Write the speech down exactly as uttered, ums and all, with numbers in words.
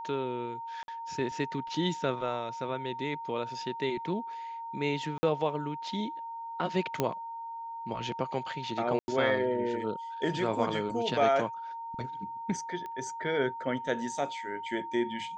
euh, c'est- cet outil, ça va, ça va m'aider pour la société et tout, mais je veux avoir l'outil avec toi. Moi, j'ai pas compris. J'ai dit Ah comme ça, je, je ouais. veux, Et je du veux coup, avoir du le- coup, l'outil avec bah, toi. Oui. est-ce que, est-ce que quand il t'a dit ça, tu, tu étais du,